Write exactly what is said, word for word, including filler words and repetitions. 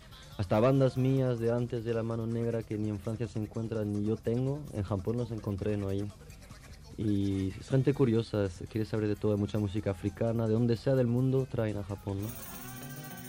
Hasta bandas mías de antes de La Mano Negra que ni en Francia se encuentran ni yo tengo, en Japón los encontré, ¿no? Ahí. Y es gente curiosa, quiere saber de todo, de mucha música africana, de donde sea del mundo traen a Japón, ¿no?